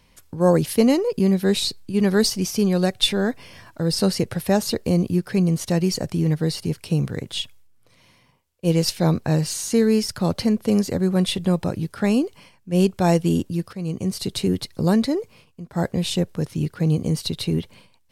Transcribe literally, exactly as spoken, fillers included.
Rory Finnan, univers- University Senior Lecturer or Associate Professor in Ukrainian Studies at the University of Cambridge. It is from a series called ten Things Everyone Should Know About Ukraine, made by the Ukrainian Institute London in partnership with the Ukrainian Institute